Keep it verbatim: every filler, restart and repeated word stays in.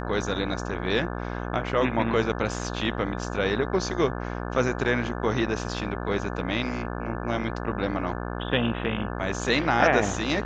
coisa ali nas T V, achou alguma Uhum. coisa pra assistir, pra me distrair. Eu consigo fazer treino de corrida assistindo coisa também, não, não é muito problema não. Sim, sim. Mas sem nada É. assim é